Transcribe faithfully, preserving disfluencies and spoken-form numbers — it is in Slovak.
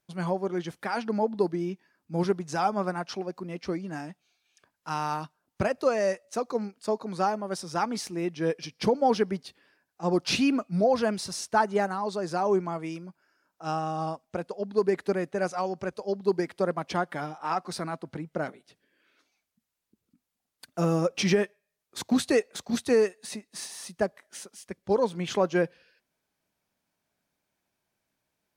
sme hovorili, že v každom období môže byť zaujímavé na človeku niečo iné a preto je celkom, celkom zaujímavé sa zamyslieť, že, že čo môže byť, alebo čím môžem sa stať ja naozaj zaujímavým uh, pre to obdobie, ktoré je teraz, alebo pre to obdobie, ktoré ma čaká a ako sa na to pripraviť. Uh, čiže skúste, skúste si, si, tak, si tak porozmýšľať, že